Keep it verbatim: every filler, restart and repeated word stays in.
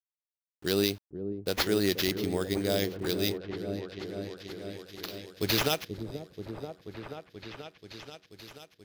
Really? Really? That's really a J P Morgan guy? Really? Which is not, which is not, which is not, which is not, which is not, which is not, which is not, which is not.